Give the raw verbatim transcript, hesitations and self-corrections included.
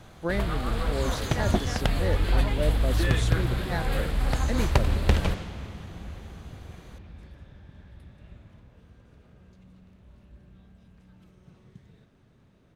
Brandon, of course, had to submit when led by so sweet a captain. Anybody.